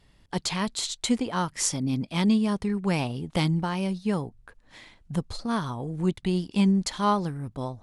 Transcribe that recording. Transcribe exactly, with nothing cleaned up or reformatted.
Attached to the oxen in any other way than by a yoke, the plough would be intolerable.